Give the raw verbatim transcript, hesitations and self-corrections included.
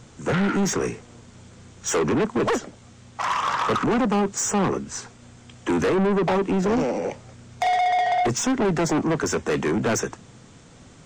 very easily. So do liquids. But what about solids? Do they move about easily? It certainly doesn't look as if they do, does it?